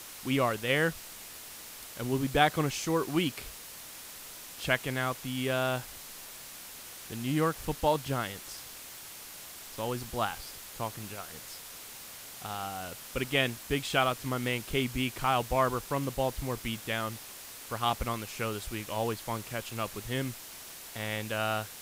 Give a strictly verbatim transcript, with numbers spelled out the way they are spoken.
we are there. And we'll be back on a short week checking out the uh, the New York Football Giants. It's always a blast talking Giants. Uh, but again, big shout out to my man K B, Kyle Barber from the Baltimore Beatdown for hopping on the show this week. Always fun catching up with him. And uh,